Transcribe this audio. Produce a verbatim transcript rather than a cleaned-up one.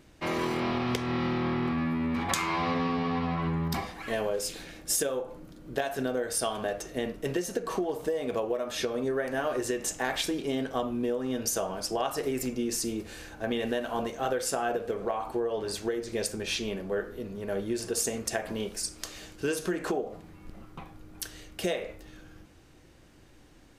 Anyways, so that's another sonnet, and, and this is the cool thing about what I'm showing you right now, is it's actually in a million songs, lots of A C D C. I mean, and then on the other side of the rock world is Rage Against the Machine, and we're in, you know, use the same techniques. So this is pretty cool. Okay,